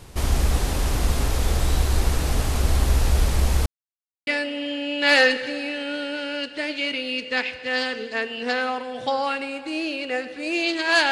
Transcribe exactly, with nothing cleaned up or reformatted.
جنات تجري تحتها الأنهار خالدين فيها